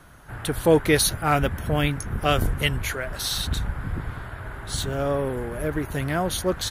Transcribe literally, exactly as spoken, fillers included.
to focus on the point of interest. So everything else looks